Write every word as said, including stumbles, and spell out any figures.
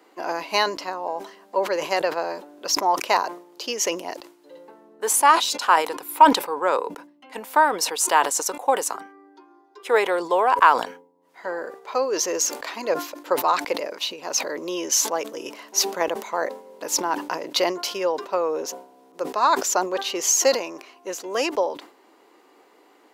a hand towel over the head of a, a small cat, teasing it. The sash tied at the front of her robe confirms her status as a courtesan. Curator Laura Allen. Her pose is kind of provocative. She has her knees slightly spread apart. It's not a genteel pose. The box on which she's sitting is labeled